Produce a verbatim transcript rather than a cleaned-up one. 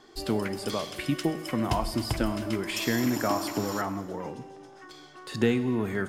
Stories about people from the Austin Stone who are sharing the gospel around the world. Today we will hear